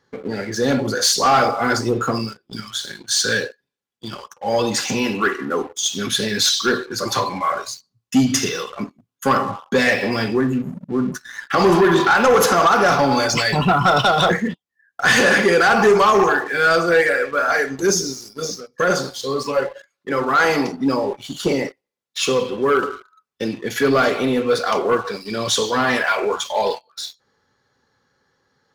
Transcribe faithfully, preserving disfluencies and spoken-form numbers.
you know, examples that slide, honestly, he'll come, you know what I'm saying, set, you know, with all these handwritten notes, you know what I'm saying? The script is I'm talking about is detailed. I'm front, back. I'm like, where you, where, how much work did you, I know what time I got home last night. Again, I did my work, and I was like, but I, this is this is impressive. So it's like, you know, Ryan, you know, he can't show up to work and, and feel like any of us outworked him, you know. So Ryan outworks all of us.